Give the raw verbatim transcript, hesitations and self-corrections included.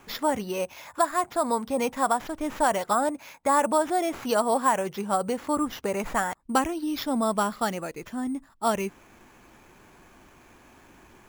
دشواریه و حتی ممکنه توسط سارقان در بازار سیاه و حراجی ها به فروش برسن. برای شما و خانوادتان آرزو